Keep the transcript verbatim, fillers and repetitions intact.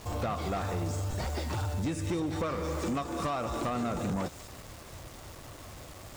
दाखिला है जिसके ऊपर मक्कार खाना की मौजूद